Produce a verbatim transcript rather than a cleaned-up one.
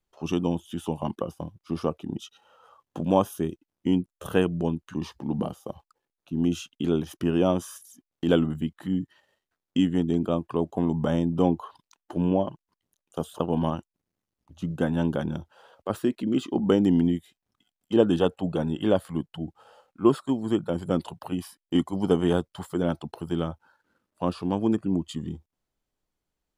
projet donc sur son remplaçant, Joshua Kimmich. Pour moi, c'est une très bonne pioche pour le Barça. Kimmich, il a l'expérience, il a le vécu, il vient d'un grand club comme le Bayern. Donc, pour moi, ça sera vraiment du gagnant-gagnant. Parce que Kimmich, au Bayern de Munich, il a déjà tout gagné, il a fait le tout. Lorsque vous êtes dans cette entreprise et que vous avez tout fait dans l'entreprise là, franchement, vous n'êtes plus motivé.